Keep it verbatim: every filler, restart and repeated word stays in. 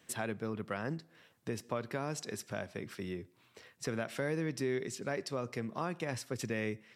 how to build a brand, this podcast is perfect for you. So without further ado, it's like to welcome our guest for today,